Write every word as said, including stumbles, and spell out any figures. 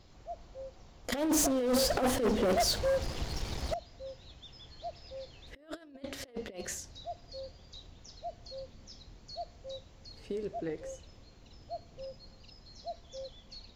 Grenzenlos auf Feldplex. Höre mit Feldplex. Feldplex.